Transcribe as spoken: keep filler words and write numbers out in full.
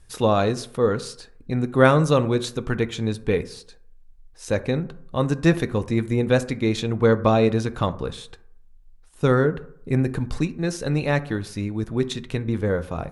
lies, first, in the grounds on which the prediction is based. Second, on the difficulty of the investigation whereby it is accomplished. Third, in the completeness and the accuracy with which it can be verified.